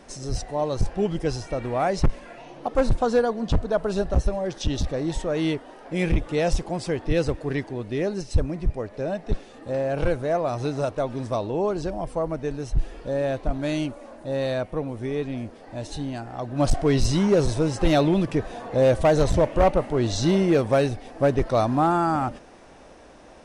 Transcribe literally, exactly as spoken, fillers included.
essas escolas públicas estaduais, para fazer algum tipo de apresentação artística. Isso aí enriquece com certeza o currículo deles, isso é muito importante, é, revela às vezes até alguns valores, é uma forma deles é, também é, promoverem assim, algumas poesias. Às vezes tem aluno que é, faz a sua própria poesia, vai, vai declamar.